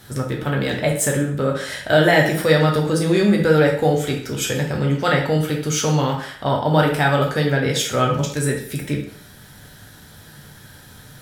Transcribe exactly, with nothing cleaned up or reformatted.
napi, hanem ilyen egyszerűbb lelki folyamatokhoz nyúljunk, mint például egy konfliktus, hogy nekem mondjuk van egy konfliktusom a, a, a Marikával a könyvelésről, most ez egy fiktív